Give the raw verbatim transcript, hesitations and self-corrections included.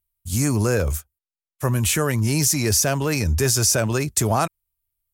you live. From ensuring easy assembly and disassembly to on